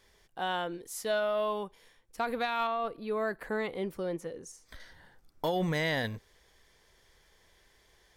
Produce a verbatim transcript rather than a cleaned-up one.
Um, so talk about your current influences. Oh, man.